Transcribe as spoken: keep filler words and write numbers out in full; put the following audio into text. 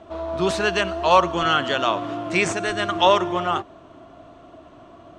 दूसरे दिन और गुनाह जलाओ, तीसरे दिन और गुनाह।